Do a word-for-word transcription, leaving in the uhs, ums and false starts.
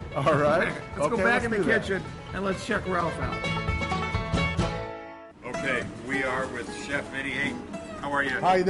All right. Let's okay, go back let's in the kitchen that. and let's check Ralph out. Okay, we are with Chef Vinny. Hey, how are you? How you doing?